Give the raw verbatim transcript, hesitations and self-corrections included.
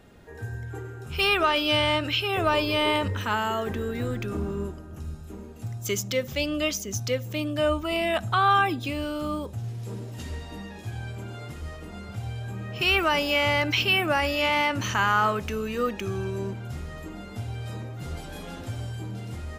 Here I am, here I am, how do you do? Sister finger, sister finger, where are you? Here I am, here I am, how do you do?